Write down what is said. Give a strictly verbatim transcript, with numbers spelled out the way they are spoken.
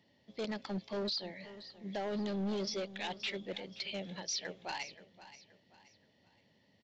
Even a composer, though no music attributed to him has survived.